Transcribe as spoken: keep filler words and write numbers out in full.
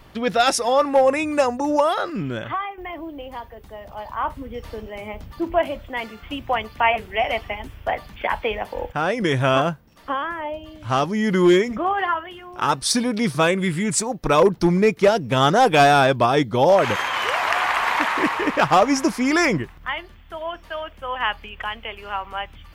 With us on morning number one. Hi, मैं हूँ नेहा कक्कर और आप मुझे सुन रहे हैं super hits ninety-three point five red FM पर जाते रहो. Hi Neha. Hi. How are you doing? Good. How are you? Absolutely fine. We feel so proud. तुमने क्या गाना गाया है? By God. How is the feeling? I'm so so so happy. Can't tell you how much.